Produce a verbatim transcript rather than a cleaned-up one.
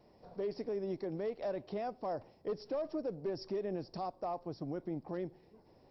basically that you can make at a campfire. It starts with a biscuit and is topped off with some whipping cream.